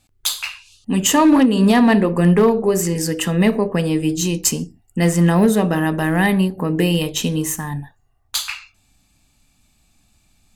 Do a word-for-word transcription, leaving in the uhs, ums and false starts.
Mchomo ni nyama ndogo ndogo zilizochomekwa kwenye vijiti na zinauzwa barabarani kwa bei ya chini sana.